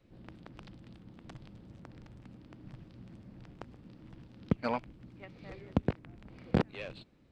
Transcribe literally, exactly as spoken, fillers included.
Hello? Yes.